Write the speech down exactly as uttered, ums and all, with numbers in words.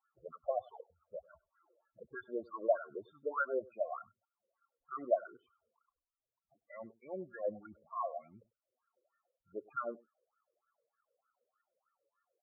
the Apostle John. And this is the letter. This is the letter of John. Three letters. And in them we find the type